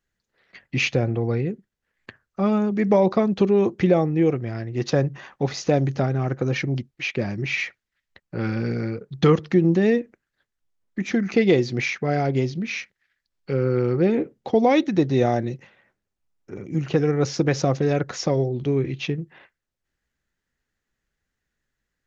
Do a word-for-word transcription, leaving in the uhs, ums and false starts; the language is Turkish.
işten dolayı. Aa, bir Balkan turu planlıyorum yani. Geçen ofisten bir tane arkadaşım gitmiş gelmiş. Ee, Dört günde üç ülke gezmiş, bayağı gezmiş. Ee, ve kolaydı dedi yani. Ee, Ülkeler arası mesafeler kısa olduğu için.